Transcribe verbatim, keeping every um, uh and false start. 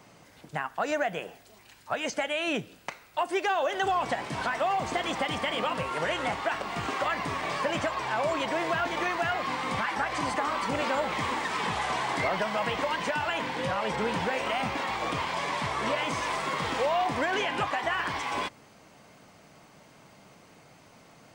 Now, are you ready? Are you steady? Off you go, in the water. Right, oh, steady, steady, steady, Robbie. You were in there. Right, go on, fill it up. Oh, you're doing well, you're doing well. Right, back to the start. Here we go. Well done, Robbie. Go on, Charlie. Charlie's doing great there. Yes. Oh, brilliant. Look at that.